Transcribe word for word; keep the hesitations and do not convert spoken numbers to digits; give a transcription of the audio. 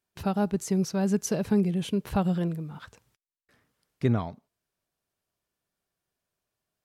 Pfarrer bzw. zur evangelischen Pfarrerin gemacht. Genau.